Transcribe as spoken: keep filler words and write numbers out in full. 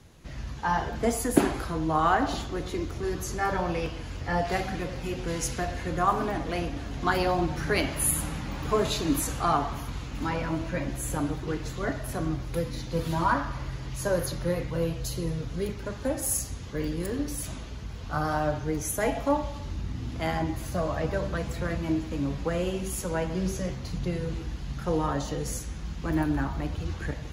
Uh, this is a collage which includes not only uh, decorative papers but predominantly my own prints, portions of my own prints, some of which worked, some of which did not. So it's a great way to repurpose, reuse, uh, recycle, and so I don't like throwing anything away, so I use it to do collages when I'm not making print.